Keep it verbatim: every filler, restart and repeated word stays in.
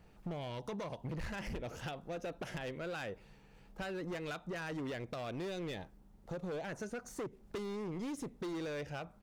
หมอก็บอกไม่ได้หรอกครับว่าจะตายเมื่อไหร่ถ้ายังรับยาอยู่อย่างต่อเนื่องเนี่ยเผลอๆอาจจะสักสิบปียี่สิบปีเลยครับ